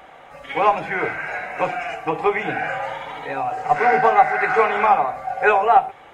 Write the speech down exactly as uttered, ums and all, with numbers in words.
Voilà, monsieur, notre, notre vie. Et, euh, après, on parle de la protection animale. Alors là,